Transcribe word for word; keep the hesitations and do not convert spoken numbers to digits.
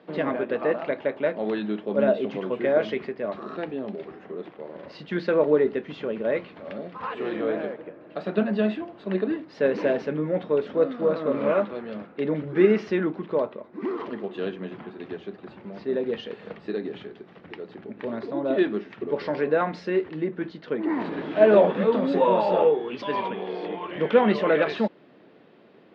tire un peu ta tête, clac, clac, clac. Envoyer deux trois voilà, et tu te recaches, et cetera. Très bien, bon, jusque là, c'est pas... Si tu veux savoir où aller, t'appuies sur Y. Ouais, sur Y. Ah, ça te donne la direction, sans déconner ça, ça, ça me montre soit toi, soit moi. Très bien. Et donc B, c'est le coup de corps à corps. Et pour tirer, j'imagine que c'est la gâchette, classiquement. C'est la gâchette. C'est la gâchette. Et là, c'est pour... pour l'instant, okay, là, bah, pour changer d'arme, c'est les petits trucs. Alors, putain, c'est quoi ça? Espèce de truc. Donc là, on est sur la version